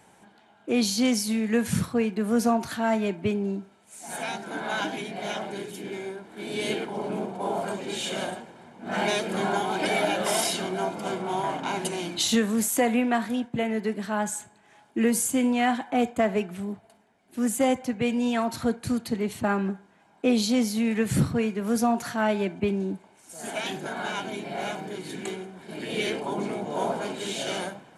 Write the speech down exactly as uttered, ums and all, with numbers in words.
Et Jésus, le fruit de vos entrailles, est béni. Sainte Marie, Mère de Dieu, priez pour nous pauvres pécheurs, maintenant et à l'heure de notre mort. Amen. Je vous salue Marie, pleine de grâce. Le Seigneur est avec vous. Vous êtes bénie entre toutes les femmes. Et Jésus, le fruit de vos entrailles, est béni. Sainte Marie, Mère de Dieu, priez pour nous pauvres pécheurs,